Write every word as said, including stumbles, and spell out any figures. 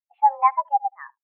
She'll never give it up.